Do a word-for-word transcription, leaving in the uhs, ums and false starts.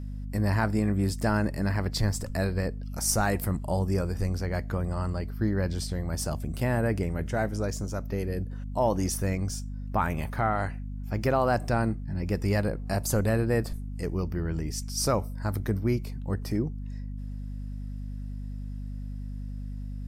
and I have the interviews done and I have a chance to edit it, aside from all the other things I got going on, like re-registering myself in Canada, getting my driver's license updated, all these things, buying a car. If I get all that done and I get the edit episode edited, it will be released. So have a good week or two.